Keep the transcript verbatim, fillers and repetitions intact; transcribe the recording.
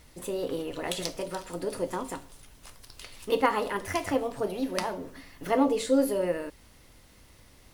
Et voilà, j'irai peut-être voir pour d'autres teintes. Mais pareil, un très très bon produit, voilà, où vraiment des choses... Euh,